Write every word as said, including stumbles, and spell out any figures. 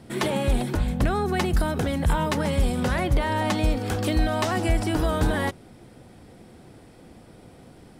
Nobody coming our way, my darling. You know I get you for my